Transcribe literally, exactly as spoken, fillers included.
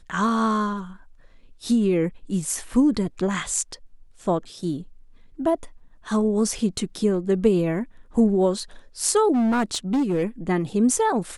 Ah, here is food at last, thought he. But how was he to kill the bear, who was so much bigger than himself?